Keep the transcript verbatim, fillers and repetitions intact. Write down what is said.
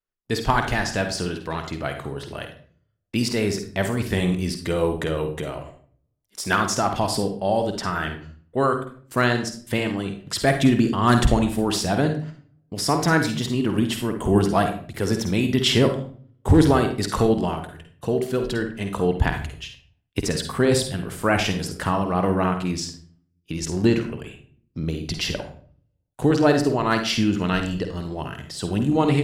This podcast episode is brought to you by Coors Light. These days, everything is go, go, go. It's nonstop hustle all the time. Work, friends, family, expect you to be on twenty-four seven. Well, sometimes you just need to reach for a Coors Light because it's made to chill. Coors Light is cold lagered, cold filtered, and cold packaged. It's as crisp and refreshing as the Colorado Rockies. It is literally made to chill. Coors Light is the one I choose when I need to unwind. So when you want to hit